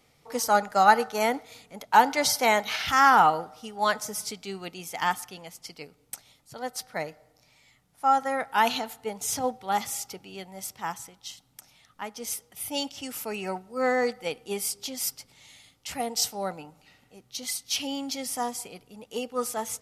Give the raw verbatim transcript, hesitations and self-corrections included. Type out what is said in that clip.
focus on God again and understand how he wants us to do what he's asking us to do. So let's pray. Father, I have been so blessed to be in this passage. I just thank you for your word that is just transforming. It just changes us. It enables us